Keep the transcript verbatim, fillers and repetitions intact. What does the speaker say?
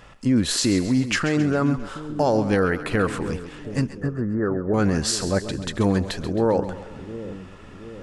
You see, we train them all very carefully, and every year one is selected to go into the world.